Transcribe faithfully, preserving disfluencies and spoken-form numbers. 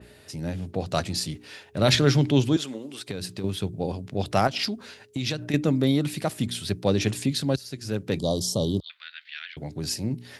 assim, né? No portátil em si. Ela acho que ela juntou os dois mundos, que é você ter o seu portátil e já ter também ele ficar fixo. Você pode deixar ele fixo, mas se você quiser pegar e sair, alguma coisa assim,